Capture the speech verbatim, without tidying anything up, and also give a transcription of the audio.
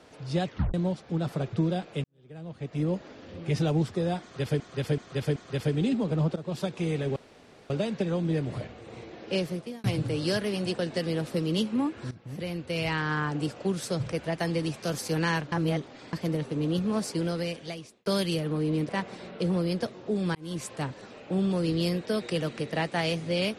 Ya tenemos una fractura en el gran objetivo, que es la búsqueda de, fe, de, fe, de, fe, de feminismo, que no es otra cosa que la igualdad entre el hombre y la mujer. Efectivamente, yo reivindico el término feminismo uh-huh. frente a discursos que tratan de distorsionar también la imagen del feminismo. Si uno ve la historia del movimiento, es un movimiento humanista, un movimiento que lo que trata es de